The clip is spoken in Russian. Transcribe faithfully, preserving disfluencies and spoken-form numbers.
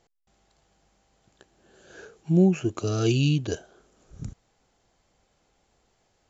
музыка аида